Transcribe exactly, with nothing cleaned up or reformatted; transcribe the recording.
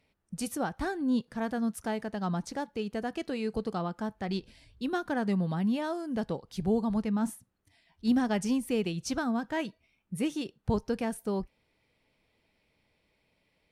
実は単に体の使い方が間違っていただけということが分かったり、今からでも間に合うんだと希望が持てます。今が人生で一番若い。ぜひポッドキャストを